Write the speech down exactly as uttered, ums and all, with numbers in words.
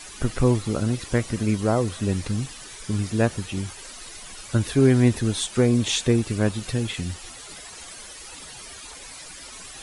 proposal unexpectedly roused Linton from his lethargy, and threw him into a strange state of agitation.